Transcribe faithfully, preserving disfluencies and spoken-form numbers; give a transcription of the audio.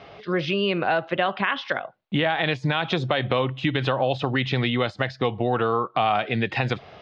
regime of Fidel Castro. Yeah, and it's not just by boat. Cubans are also reaching the U S Mexico border uh, in the tens of